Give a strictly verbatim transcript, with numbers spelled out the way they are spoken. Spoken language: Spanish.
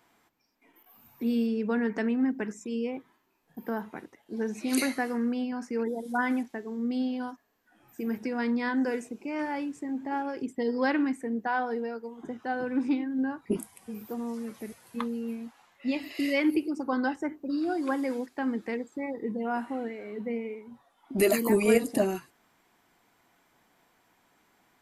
Y bueno, también me persigue a todas partes. O sea, siempre está conmigo, si voy al baño está conmigo, si me estoy bañando, él se queda ahí sentado y se duerme sentado y veo cómo se está durmiendo y cómo me persigue. Y es idéntico, o sea, cuando hace frío igual le gusta meterse debajo de, de, De las de la cubiertas.